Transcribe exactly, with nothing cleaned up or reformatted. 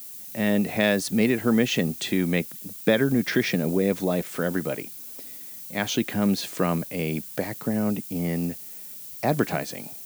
and has made it her mission to make better nutrition a way of life for everybody. Ashley comes from a background in advertising.